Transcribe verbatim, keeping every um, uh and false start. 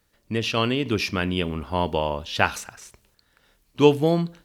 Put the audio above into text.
نشانه دشمنی اونها با شخص هست. دوم،